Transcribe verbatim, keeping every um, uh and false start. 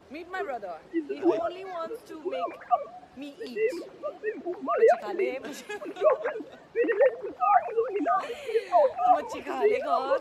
Meet my brother. He only wants to make me eat. Machi khale, machi khale, God.